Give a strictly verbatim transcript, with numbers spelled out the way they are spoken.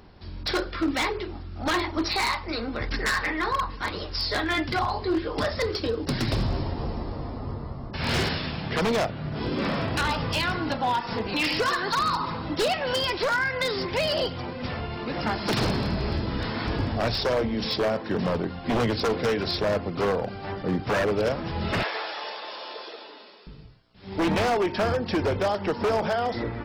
to prevent what, what's happening, but it's not enough. I need an adult who should listen to. Coming up. I am the boss of you. Shut up! Give me a turn to speak! I saw you slap your mother. You think it's okay to slap a girl? Are you proud of that? We now return to the Doctor Phil house.